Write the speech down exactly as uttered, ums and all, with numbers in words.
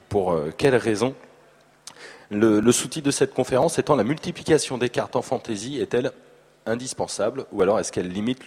Pour euh, quelles raisons ? Le, le sous-titre de cette conférence étant « La multiplication des cartes en fantaisie est-elle indispensable ou alors est-ce qu'elle limite